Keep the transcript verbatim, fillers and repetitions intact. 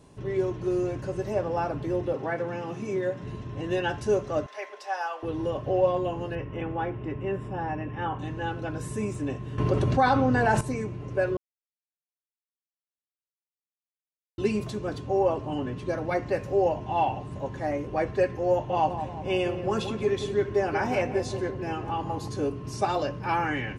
real good because it had a lot of buildup right around here. And then I took a paper towel with a little oil on it and wiped it inside and out, and now I'm going to season it. But the problem that I see that leave too much oil on it. You got to wipe that oil off, okay? Wipe that oil off. And once you get it stripped down, I had this stripped down almost to solid iron.